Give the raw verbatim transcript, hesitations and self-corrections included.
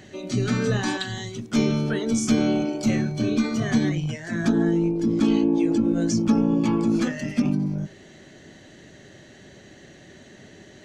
Live your life, different city every night. You must be